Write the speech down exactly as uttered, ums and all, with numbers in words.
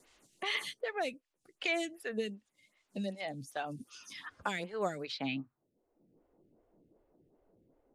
They're like kids, and then and then him. So, all right, who are we, Shane?